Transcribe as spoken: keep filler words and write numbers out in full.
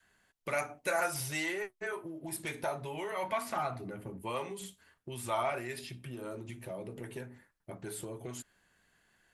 para trazer o, o espectador ao passado, né? Fala, vamos usar este piano de cauda para que a, a pessoa